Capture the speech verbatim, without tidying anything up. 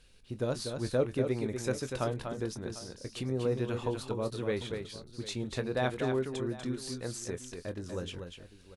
He thus, without, without giving an excessive time to the business, accumulated a host of observations, which he intended afterward to reduce and sift at his leisure.